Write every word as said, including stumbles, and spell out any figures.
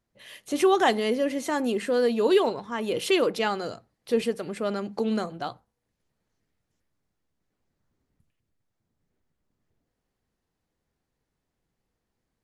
其实我感觉就是像你说的，游泳的话也是有这样的，就是怎么说呢，功能的。